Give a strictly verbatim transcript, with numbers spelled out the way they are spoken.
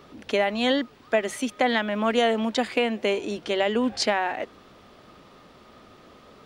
Que Daniel persista en la memoria de mucha gente y que la lucha